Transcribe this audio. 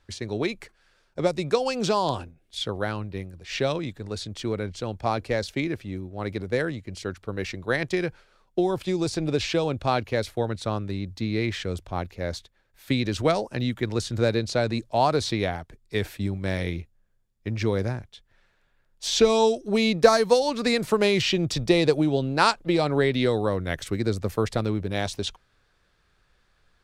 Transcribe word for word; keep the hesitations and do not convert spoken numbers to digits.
every single week about the goings-on surrounding the show. You can listen to it on its own podcast feed. If you want to get it there, you can search Permission Granted. Or if you listen to the show in podcast form, it's on the D A Show's podcast feed as well. And you can listen to that inside the Odyssey app, if you may enjoy that. So we divulged the information today that we will not be on Radio Row next week. This is the first time that we've been asked this.